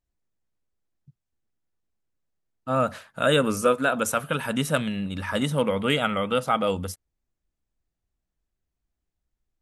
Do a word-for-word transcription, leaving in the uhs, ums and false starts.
اه ايوه بالظبط. لا بس على فكره الحديثه من الحديثه والعضويه، يعني العضويه صعبه قوي بس